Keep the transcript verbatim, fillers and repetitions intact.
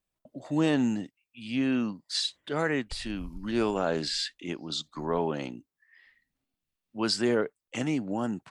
When you started to realize it was growing, was there any one